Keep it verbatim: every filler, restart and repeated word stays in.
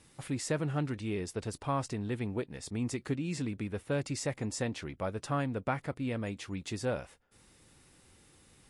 Roughly seven hundred years that has passed in living witness means it could easily be the thirty-second century by the time the backup E M H reaches Earth.